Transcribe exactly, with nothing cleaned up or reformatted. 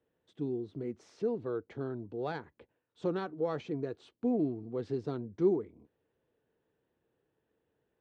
Stools made Silver turn black, so not washing that spoon was his undoing.